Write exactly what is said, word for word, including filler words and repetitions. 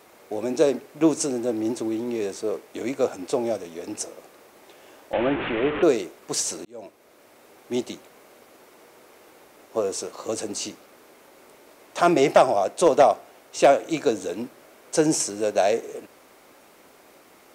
我们在录制的民族音乐的时候，有一个很重要的原则，我们绝对不使用 M I D I 或者是合成器，它没办法做到像一个人真实的来